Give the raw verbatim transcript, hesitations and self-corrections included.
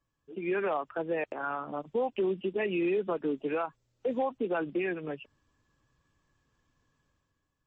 You're a hope to you, but to the hope you are there.